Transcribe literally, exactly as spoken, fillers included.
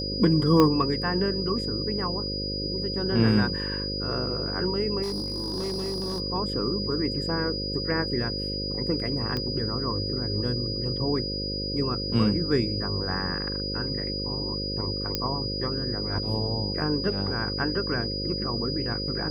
bình thường mà người ta nên đối xử với nhau á. Cho nên là, ừ. là uh, anh mới mới mới mới khó xử, bởi vì thực ra thực ra thì là bản thân cả nhà anh cũng đều nói rồi, tức là nên nên thôi. Nhưng mà ừ. bởi vì rằng là anh lại có thằng thằng con, cho nên rằng là oh, anh rất yeah. là anh rất là nhức đầu, bởi vì là thực ra